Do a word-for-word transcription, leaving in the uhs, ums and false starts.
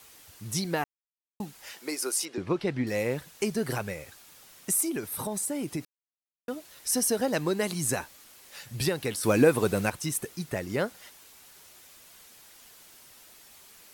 d'images, mais aussi de vocabulaire et de grammaire. Si le français était une peinture, ce serait la Mona Lisa. Bien qu'elle soit l'œuvre d'un artiste italien,